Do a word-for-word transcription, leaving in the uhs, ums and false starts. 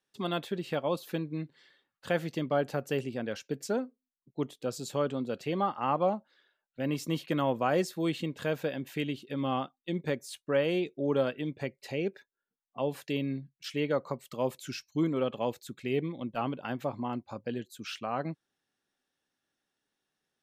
muss man natürlich herausfinden, treffe ich den Ball tatsächlich an der Spitze? Gut, das ist heute unser Thema, aber wenn ich es nicht genau weiß, wo ich ihn treffe, empfehle ich immer Impact Spray oder Impact Tape auf den Schlägerkopf drauf zu sprühen oder drauf zu kleben und damit einfach mal ein paar Bälle zu schlagen.